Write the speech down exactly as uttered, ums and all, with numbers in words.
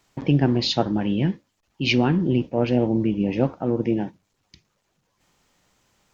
No tinga més sort Maria i Joan li posa algun videojoc a l'ordinador.